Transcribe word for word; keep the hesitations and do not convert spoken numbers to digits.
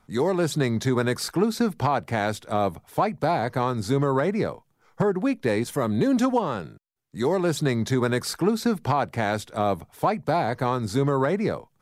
You're listening to an exclusive podcast of Fight Back on Zoomer Radio, heard weekdays from noon to one. You're listening to an exclusive podcast of Fight Back on Zoomer Radio,